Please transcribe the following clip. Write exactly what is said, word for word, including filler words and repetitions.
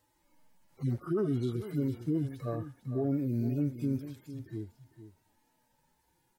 Tom Cruise is a film star born in nineteen sixty-two.